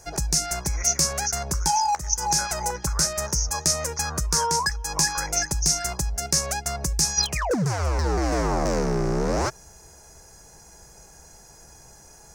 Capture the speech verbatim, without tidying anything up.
The issue with this conclusion is determining the correctness of the internal method of operations.